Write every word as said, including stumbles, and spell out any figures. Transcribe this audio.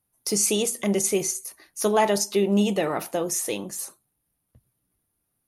to cease and desist, so let us do neither of those things.